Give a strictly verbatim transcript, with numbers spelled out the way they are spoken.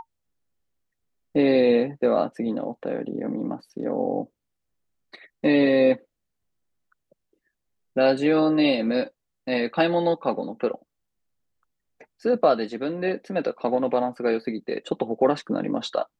えー、では次のお便り読みますよ。えー、ラジオネーム、えー、買い物カゴのプロ。スーパーで自分で詰めたカゴのバランスが良すぎて、ちょっと誇らしくなりました。